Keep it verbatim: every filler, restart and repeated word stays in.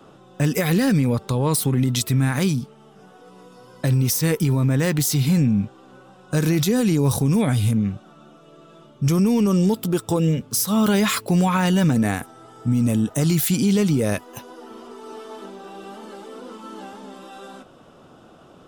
الإعلام والتواصل الاجتماعي، النساء وملابسهن، الرجال وخنوعهم. جنون مطبق صار يحكم عالمنا من الألف إلى الياء.